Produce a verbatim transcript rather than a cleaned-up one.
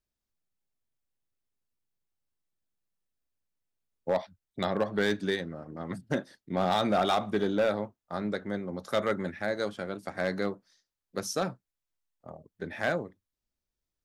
واحد، احنا هنروح بعيد ليه؟ ما ما ما, ما عندنا على عبد لله اهو، عندك منه متخرج من حاجة وشغال في حاجة و... بس سهل. آه، بنحاول.